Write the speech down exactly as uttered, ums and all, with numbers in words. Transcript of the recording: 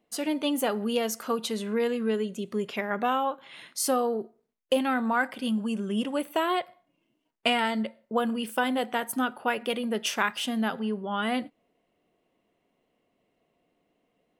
certain things that we as coaches really, really deeply care about. So in our marketing, we lead with that. And when we find that that's not quite getting the traction that we want,